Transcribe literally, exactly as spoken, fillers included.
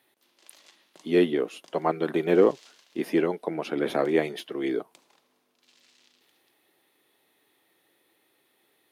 Y ellos, tomando el dinero, hicieron como se les había instruido.